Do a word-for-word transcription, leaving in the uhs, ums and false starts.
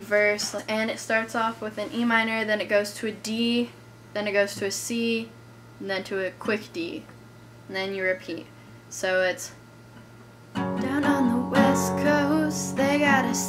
verse, and it starts off with an E minor, then it goes to a D, then it goes to a C, and then to a quick D, and then you repeat. So it's down on the west coast, they got a